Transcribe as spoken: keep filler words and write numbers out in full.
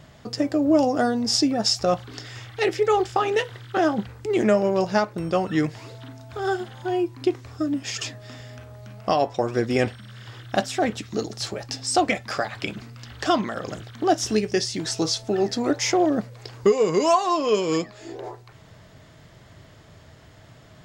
take a well-earned siesta. And if you don't find it, well, you know what will happen, don't you? Uh, I get punished. Oh, poor Vivian. That's right, you little twit. So get cracking. Come, Merlin. Let's leave this useless fool to her chore. Oh, oh.